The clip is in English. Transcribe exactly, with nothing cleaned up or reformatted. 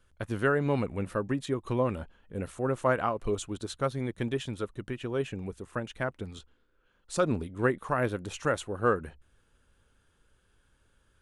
At the very moment when Fabrizio Colonna, in a fortified outpost, was discussing the conditions of capitulation with the French captains, suddenly great cries of distress were heard.